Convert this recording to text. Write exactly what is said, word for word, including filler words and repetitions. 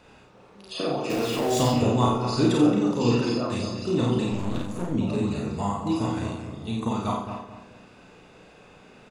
喪冇啊，佢做呢一個決定都有另外一方面嘅人話呢個係唔應該㗎。